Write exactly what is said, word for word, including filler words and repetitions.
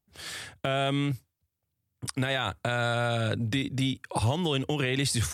Um, nou ja, uh, die, die handel in onrealistische